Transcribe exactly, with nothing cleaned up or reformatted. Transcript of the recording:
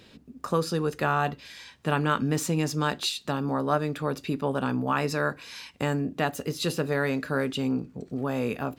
closely with God, that I'm not missing as much, that I'm more loving towards people, that I'm wiser. And that's, it's just a very encouraging way of